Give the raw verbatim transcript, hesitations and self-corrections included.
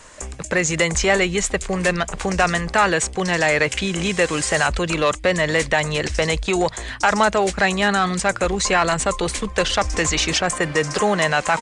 prezidențiale este fundam- fundamentală, spune la R F I liderul senatorilor P N L Daniel Fenechiu. Armata ucraineană a anunțat că Rusia a lansat o sută șaptezeci și șase de drone în atac